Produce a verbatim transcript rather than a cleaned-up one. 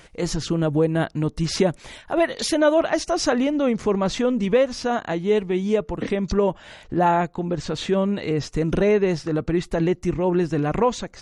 Esa es una buena noticia. A ver, senador, está saliendo información diversa. Ayer veía, por ejemplo, la conversación este, en redes de la periodista Leti Robles de la Rosa, que